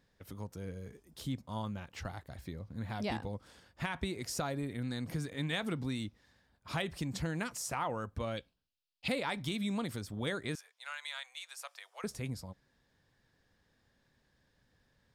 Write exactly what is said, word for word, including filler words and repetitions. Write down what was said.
difficult to keep on that track, I feel, and have yeah. people happy, excited, and then because inevitably hype can turn not sour, but hey, I gave you money for this. Where is it? You know what I mean? I need this update. What is taking so long?